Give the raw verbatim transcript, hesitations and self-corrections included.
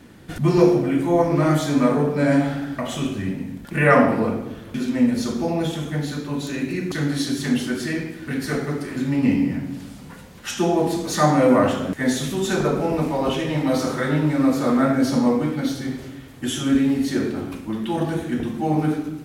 был опубликован на всенародное обсуждение. Преамбула изменится полностью в Конституции и семьдесят семь статей претерпят изменения. Что вот самое важное? Конституция дополнена положением о сохранении национальной самобытности и суверенитета, культурных и духовных